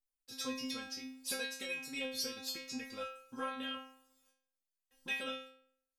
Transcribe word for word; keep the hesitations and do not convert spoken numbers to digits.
to twenty twenty. So let's get into the episode and speak to Nicola right now. Nicola,